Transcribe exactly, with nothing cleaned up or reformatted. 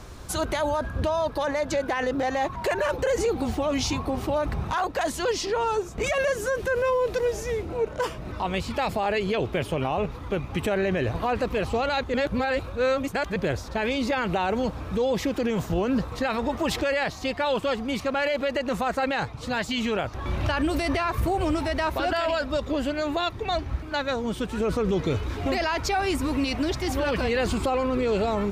Sute două colege de-ale mele, când am trezit cu foc și cu foc, au căzut jos. Ele sunt înăuntru, sigur. Am ieșit afară, eu personal, pe picioarele mele. Altă persoană a mare uh, de pers. Și a venit jandarmul, două șuturi în fund și l-a făcut pușcăriaș. Ce cauți, o mișcă mai repede din fața mea și l-a și jurat. Dar nu vedea fumul, nu vedea flăcări. Bă, da, cum sunt în vac, cum n-avea un soțizor să-l ducă. De la ce au izbucnit? Nu știți flăcări? Nu știu, era sub salonul meu.